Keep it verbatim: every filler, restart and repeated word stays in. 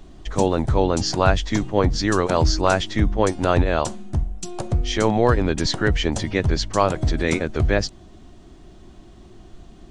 colon colon slash two point zero L slash two point nine L. Show more in the description to get this product today at the best.